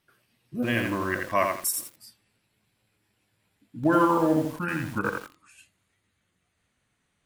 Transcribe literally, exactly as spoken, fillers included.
that Anne Marie pockets things. Where are all the cream crackers?